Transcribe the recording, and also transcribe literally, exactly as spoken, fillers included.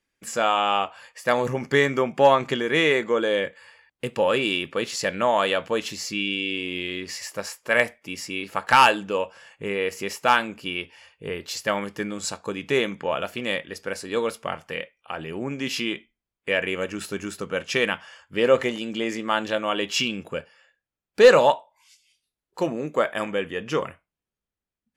stiamo rompendo un po' anche le regole, e poi, poi ci si annoia, poi ci si, si sta stretti, si fa caldo, e si è stanchi, e ci stiamo mettendo un sacco di tempo. Alla fine l'Espresso di Hogwarts parte alle undici e arriva giusto giusto per cena. Vero che gli inglesi mangiano alle cinque, però comunque è un bel viaggione.